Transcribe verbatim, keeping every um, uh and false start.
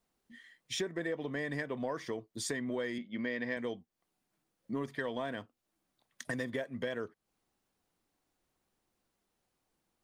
You should have been able to manhandle Marshall the same way you manhandled North Carolina, and they've gotten better.